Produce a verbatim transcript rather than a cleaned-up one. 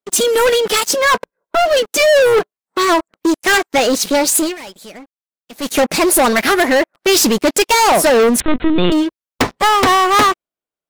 Team No Name catching up! What do we do? Well, we got the H P R C right here. If we kill Pencil and recover her, we should be good to go! Sounds good to me. Ah,